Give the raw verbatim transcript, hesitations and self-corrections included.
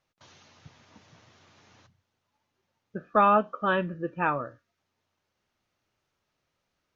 The frog climbed the tower.